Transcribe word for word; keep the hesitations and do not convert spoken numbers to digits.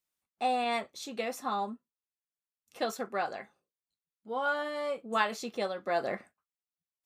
And she goes home, kills her brother. What? Why does she kill her brother?